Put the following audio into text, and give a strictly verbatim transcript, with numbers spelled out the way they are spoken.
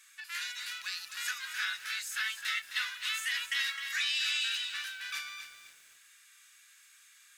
sign that note, it says I'm free.